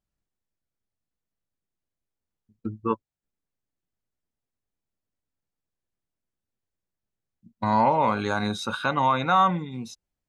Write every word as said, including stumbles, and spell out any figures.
بالظبط. اه يعني السخان هو اي نعم،